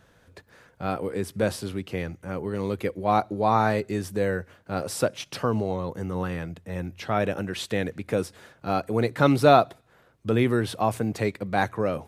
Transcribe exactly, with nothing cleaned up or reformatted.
Uh, as best as we can. Uh, we're going to look at why why is there uh, such turmoil in the land and try to understand it, because uh, when it comes up, believers often take a back row.